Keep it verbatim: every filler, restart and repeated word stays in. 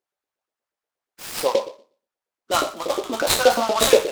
そう。まあ、もともと昔からその面白いって